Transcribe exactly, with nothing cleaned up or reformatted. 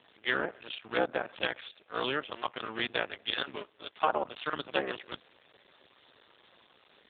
Garrett just read that text earlier, so I'm not going to read that again. But the title of the sermon today is